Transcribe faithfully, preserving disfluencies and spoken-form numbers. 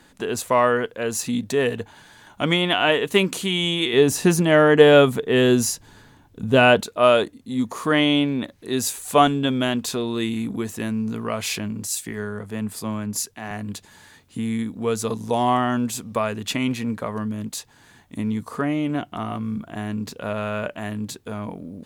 as far as he did. I mean, I think he is, his narrative is that uh, Ukraine is fundamentally within the Russian sphere of influence, and he was alarmed by the change in government in Ukraine, um, and uh, and uh,